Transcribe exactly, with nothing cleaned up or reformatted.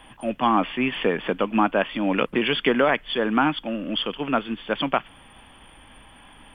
compenser c- cette augmentation-là. C'est juste que là, actuellement, ce qu'on, on se retrouve dans une situation particulière